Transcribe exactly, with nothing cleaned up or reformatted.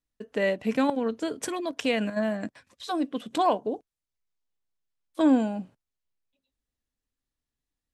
때 배경음으로 뜨 틀어 놓기에는 흡성이 또 좋더라고. 어.